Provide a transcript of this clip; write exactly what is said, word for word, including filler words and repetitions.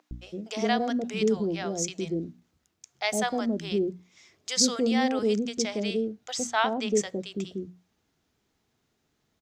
में गहरा मतभेद हो गया उसी दिन। ऐसा मतभेद जो सोनिया रोहित के चेहरे पर साफ देख सकती थी।